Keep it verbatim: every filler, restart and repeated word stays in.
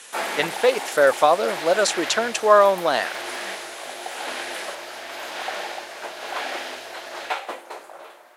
In faith, fair father, let us return to our own land.